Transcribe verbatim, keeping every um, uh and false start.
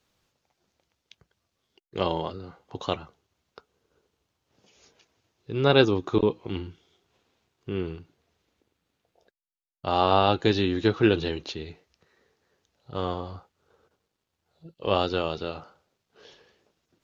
어, 맞아. 포카랑. 옛날에도 그거, 음, 음. 아, 그지. 유격훈련 재밌지. 어, 맞아, 맞아.